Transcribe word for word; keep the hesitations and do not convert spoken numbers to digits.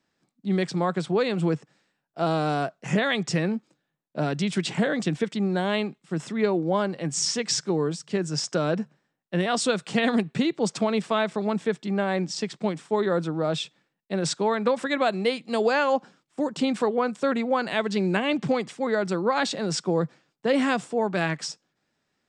You mix Marcus Williams with uh, Harrington, uh, Dietrich Harrington, fifty-nine for three oh one and six scores. Kid's a stud. And they also have Cameron Peoples, twenty-five for one fifty-nine, six point four yards a rush and a score. And don't forget about Nate Noel, fourteen for one thirty-one, averaging nine point four yards a rush and a score. They have four backs